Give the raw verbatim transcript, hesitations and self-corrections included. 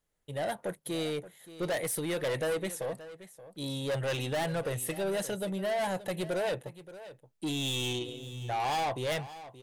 Y nada, porque puta, he subido caleta de peso y en realidad no pensé que podía hacer dominadas hasta que probé, po. Y no, bien,